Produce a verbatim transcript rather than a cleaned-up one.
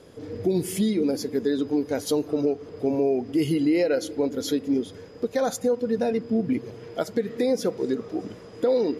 confio nas secretarias de comunicação como, como guerrilheiras contra as fake news, porque elas têm autoridade pública, elas pertencem ao poder público. Então,